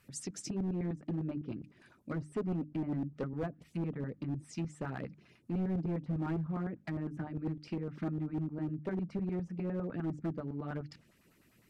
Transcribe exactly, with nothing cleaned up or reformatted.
for sixteen years in the making. We're sitting in the Rep Theater in Seaside, near and dear to my heart, as I moved here from New England thirty-two years ago, and I spent a lot of time